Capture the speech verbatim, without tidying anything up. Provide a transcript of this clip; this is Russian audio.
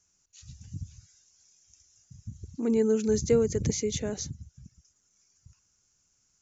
мне нужно сделать это сейчас